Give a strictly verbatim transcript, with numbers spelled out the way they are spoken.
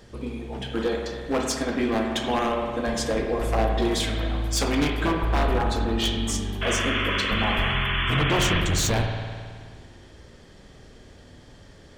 being able to predict what it's going to be like tomorrow, the next day, or five days from now. So we need good quality observations as input to the model. In addition to set